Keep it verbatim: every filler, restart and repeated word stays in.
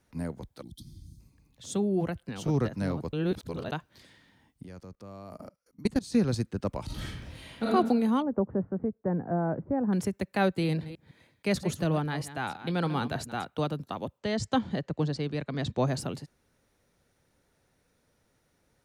neuvottelut. Suuret neuvottelut. Suuret neuvottelut. Ja tota, mitä siellä sitten tapahtui? No, kaupunginhallituksessa sitten, äh, siellähän sitten käytiin keskustelua näistä, nimenomaan tästä tuotantotavoitteesta, että kun se siinä virkamiespohjassa oli